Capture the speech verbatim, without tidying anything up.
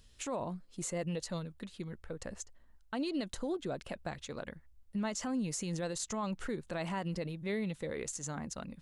"Draw," he said in a tone of good-humoured protest. "I needn't have told you I'd kept back your letter, and my telling you seems rather strong proof that I hadn't any very nefarious designs on you."